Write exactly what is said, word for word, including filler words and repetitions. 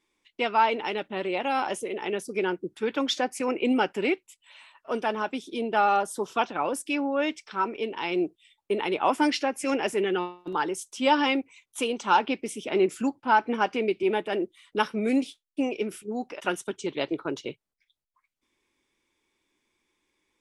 Der war in einer Perrera, also in einer sogenannten Tötungsstation in Madrid. Und dann habe ich ihn da sofort rausgeholt, kam in, ein, in eine Auffangstation, also in ein normales Tierheim, zehn Tage, bis ich einen Flugpaten hatte, mit dem er dann nach München im Flug transportiert werden konnte.